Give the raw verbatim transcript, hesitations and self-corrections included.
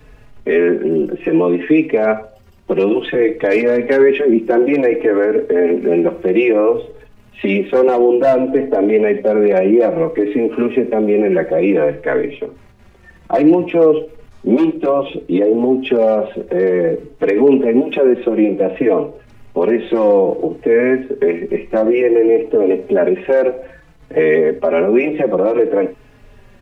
eh, se modifica, produce caída de cabello, y también hay que ver en, en los periodos, si son abundantes también hay pérdida de hierro, que eso influye también en la caída del cabello. Hay muchos mitos y hay muchas eh, preguntas, hay mucha desorientación. Por eso ustedes eh, está bien en esto, en esclarecer eh, para la audiencia, para darle tranquilidad